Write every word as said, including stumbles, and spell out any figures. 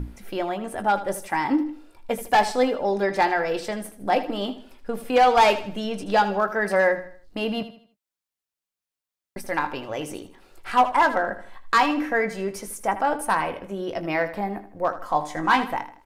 feelings about this trend, especially older generations like me who feel like these young workers are maybe they're not being lazy. However, I encourage you to step outside of the American work culture mindset.